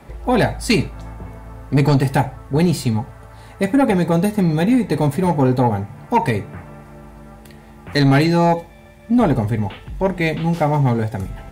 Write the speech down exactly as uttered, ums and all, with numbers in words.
Hola, sí. Me contesta. Buenísimo. Espero que me conteste mi marido y te confirmo por el tobogán. Ok. El marido no le confirmó, porque nunca más me habló de esta mina.